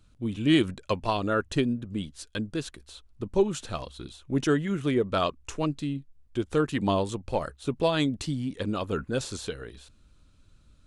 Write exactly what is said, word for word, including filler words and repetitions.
We lived upon our tinned meats and biscuits. The post houses, which are usually about twenty to thirty miles apart, supplying tea and other necessaries.